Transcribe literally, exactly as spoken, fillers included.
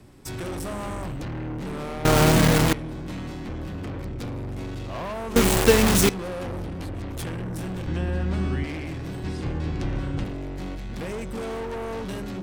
Goes on all the things he loves turns into memories. They grow old and